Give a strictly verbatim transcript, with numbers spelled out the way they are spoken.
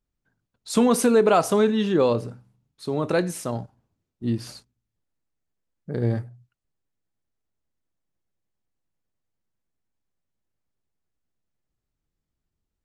Sou uma celebração religiosa. Sou uma tradição. Isso. É.